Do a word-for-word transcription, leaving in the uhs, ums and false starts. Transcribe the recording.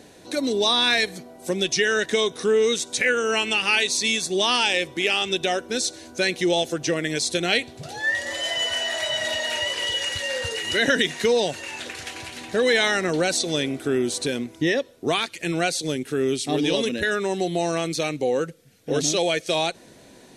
Come live from the Jericho Cruise, Terror on the High Seas, live beyond the darkness. Thank you all for joining us tonight. Very cool. Here we are on a wrestling cruise, Tim. Yep. Rock and wrestling cruise. We're I'm the only paranormal it. morons on board, or uh-huh. so I thought.